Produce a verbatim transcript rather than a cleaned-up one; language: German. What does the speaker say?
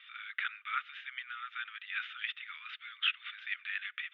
kann ein Basisseminar sein, aber die erste richtige Ausbildungsstufe ist eben der N L P